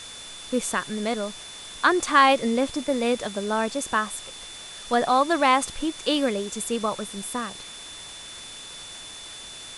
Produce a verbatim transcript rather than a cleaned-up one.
who sat in the middle, untied and lifted the lid of the largest basket, while all the rest peeped eagerly to see what was inside.